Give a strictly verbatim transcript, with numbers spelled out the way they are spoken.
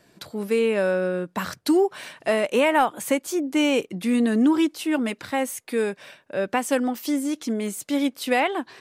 trouvée euh, partout. Euh, et alors, cette idée d'une nourriture, mais presque euh, pas seulement physique, mais spirituelle,